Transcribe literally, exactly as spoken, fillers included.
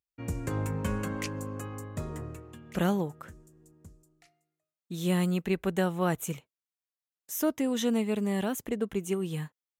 Пролог. Я не преподаватель. Сотый уже, наверное, раз предупредил я.